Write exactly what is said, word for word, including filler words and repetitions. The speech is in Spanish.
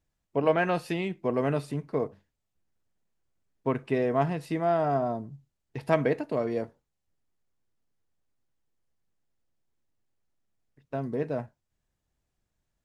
Por lo menos sí, por lo menos cinco. Porque más encima está en beta todavía. Está en beta.